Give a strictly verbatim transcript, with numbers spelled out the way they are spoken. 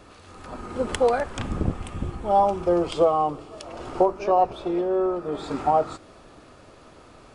The pork? Well, there's um, pork chops here, there's some hot